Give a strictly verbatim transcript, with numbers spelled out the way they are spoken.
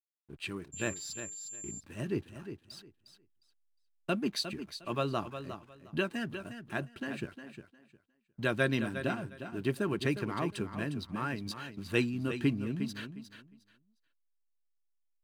The choice best in varied lives. A mixture of a love doth ever add pleasure. Doth any man doubt that if there were taken out of men's minds vain opinions,